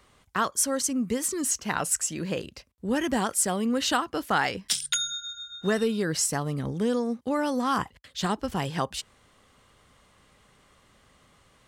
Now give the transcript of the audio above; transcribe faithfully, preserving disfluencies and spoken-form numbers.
outsourcing business tasks you hate? What about selling with Shopify? Whether you're selling a little or a lot, Shopify helps you.